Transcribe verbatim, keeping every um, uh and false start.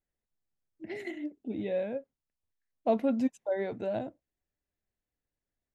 Yeah, I'll put Tewkesbury up there.